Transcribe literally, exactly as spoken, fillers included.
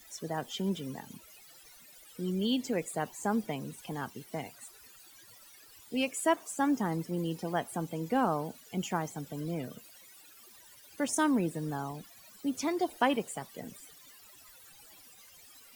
facts without changing them. We need to accept some things cannot be fixed. We accept sometimes we need to let something go and try something new. For some reason, though, we tend to fight acceptance.